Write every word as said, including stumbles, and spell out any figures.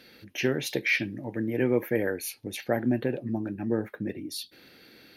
Jurisdiction over Native affairs was fragmented among a number of committees.